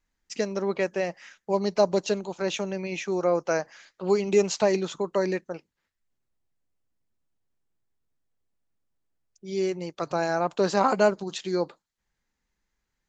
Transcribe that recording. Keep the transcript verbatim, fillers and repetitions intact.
इसके अंदर वो कहते हैं वो अमिताभ बच्चन को फ्रेश होने में इशू हो रहा होता है, तो वो इंडियन स्टाइल उसको टॉयलेट में। ये नहीं पता यार, अब तो ऐसे हार्ड हार्ड पूछ रही हो अब।